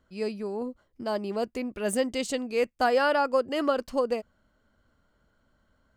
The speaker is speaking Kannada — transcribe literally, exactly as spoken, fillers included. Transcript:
ಅಯ್ಯಯ್ಯೋ! ನಾನ್ ಇವತ್ತಿನ್ ಪ್ರೆಸೆಂಟೇಷನ್‌ಗೆ ತಯಾರಾಗೋದ್ನೇ ಮರ್ತ್‌ಹೋದೆ.